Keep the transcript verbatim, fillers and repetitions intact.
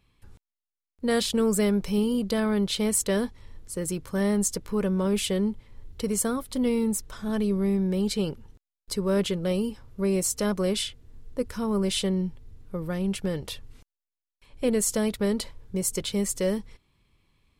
Nationals M P Darren Chester says he plans to put a motion to this afternoon's party room meeting to urgently re-establish the coalition arrangement. In a statement, Mister Chester